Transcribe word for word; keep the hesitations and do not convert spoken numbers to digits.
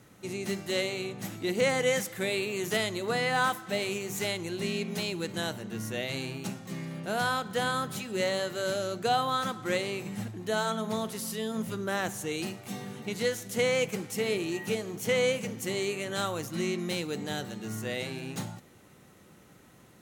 Easy today, your head is crazed and you're way off base and you leave me with nothing to say. Oh, don't you ever go on a break, darling, won't you soon for my sake? You just take and take and take and take and always leave me with nothing to say.